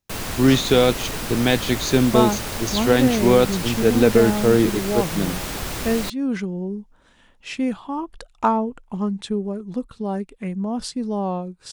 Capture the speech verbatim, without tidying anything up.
researched the magic symbols, the strange words, and the laboratory equipment. As usual, she hopped out onto what looked like a mossy log